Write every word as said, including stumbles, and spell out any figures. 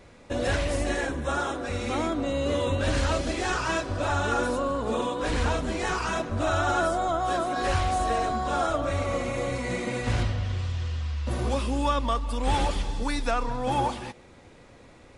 الحسين ضامن قوم انهض يا عباس قوم انهض يا عباس طفل حسين ضامن وهو مطروح وإذا الروح